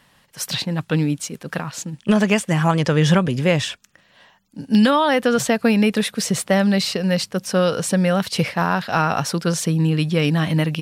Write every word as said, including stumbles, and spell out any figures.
Je to strašně naplňující, je to krásné. No tak jasně, hlavně to víš robiť, vieš. No, ale je to zase jako jiný trošku systém, než, než to, co jsem měla v Čechách a, a jsou to zase jiný lidi a jiná energie.